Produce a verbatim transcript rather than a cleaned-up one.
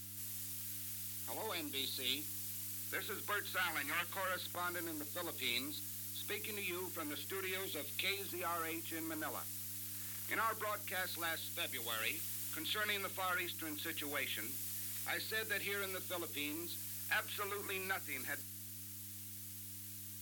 Hello, N B C. This is Bert Salling, your correspondent in the Philippines, speaking to you from the studios of K Z R H in Manila. In our broadcast last February concerning the Far Eastern situation, I said that here in the Philippines, absolutely nothing had